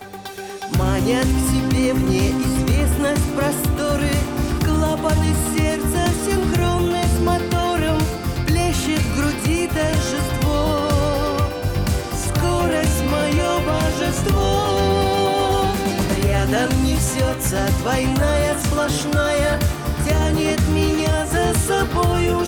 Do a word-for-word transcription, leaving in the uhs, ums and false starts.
Манят к себе в неизвестность просторы, клапаны сердца синхронны с мотором, плещет в груди торжество. Скорость — мое божество. Рядом несется двойная сплошная, тянет меня за собою